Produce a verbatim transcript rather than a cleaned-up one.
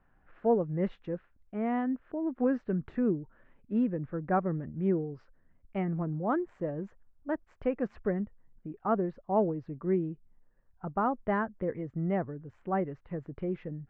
full of mischief, and full of wisdom too, even for government mules. And when one says, "Let's take a sprint," the others always agree. About that there is never the slightest hesitation.